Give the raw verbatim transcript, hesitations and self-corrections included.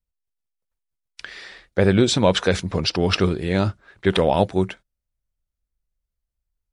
Hvad der lød som opskriften på en storslået ære, blev dog afbrudt.